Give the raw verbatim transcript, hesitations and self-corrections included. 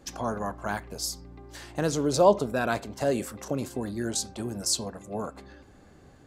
part of our practice. And as a result of that, I can tell you from twenty-four years of doing this sort of work,